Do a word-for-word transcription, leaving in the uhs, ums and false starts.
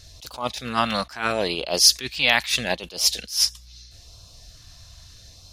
to quantum non-locality as spooky action at a distance.